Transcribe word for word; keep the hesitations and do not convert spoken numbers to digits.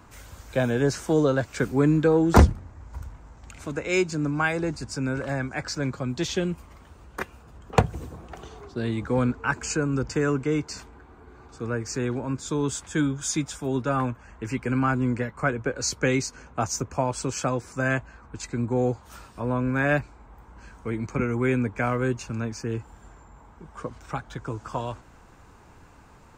Again, it is full electric windows. For the age and the mileage, it's in um, excellent condition. So there you go in action, the tailgate. So like I say, once those two seats fold down, if you can imagine, you get quite a bit of space. That's the parcel shelf there, which can go along there, or you can put it away in the garage. And like I say, practical car.